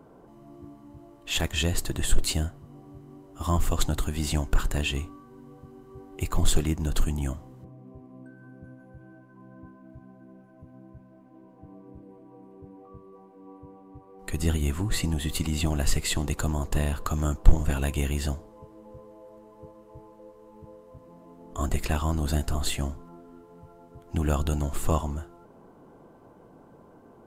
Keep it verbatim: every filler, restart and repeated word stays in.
Chaque geste de soutien renforce notre vision partagée et consolide notre union. Que diriez-vous si nous utilisions la section des commentaires comme un pont vers la guérison? En déclarant nos intentions, nous leur donnons forme